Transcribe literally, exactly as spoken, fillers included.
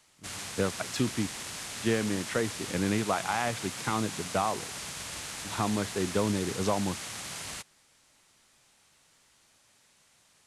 There was like two people, Jeremy and Tracy. And then he's like, I actually counted the dollars, how much they donated. It was almost